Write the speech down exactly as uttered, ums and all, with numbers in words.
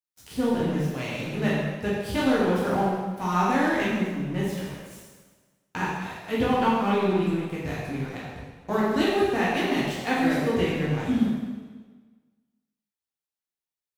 killed in this way, and that the killer was her own father and his mistress. I, I don't know how you would even get that through your head, or live with that image every single day of your life.